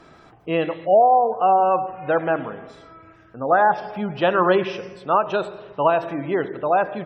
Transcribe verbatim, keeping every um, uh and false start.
in all of their memories. In the last few generations, not just the last few years, but the last few